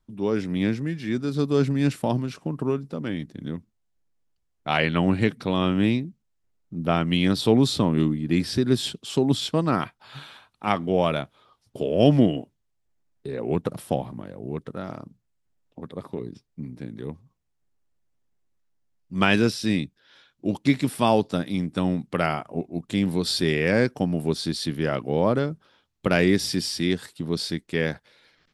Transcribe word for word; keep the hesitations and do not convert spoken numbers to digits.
dou as minhas medidas, eu dou as minhas formas de controle também, entendeu? Aí não reclamem da minha solução, eu irei sele- solucionar. Agora, como? É outra forma, é outra, outra coisa, entendeu? Mas assim, o que que falta então para o, o quem você é, como você se vê agora, para esse ser que você quer